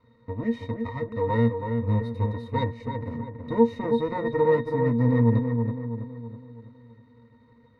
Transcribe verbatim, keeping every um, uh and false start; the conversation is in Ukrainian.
Вище так, але не встати своє, що прям. То, що зоря відривається від ними.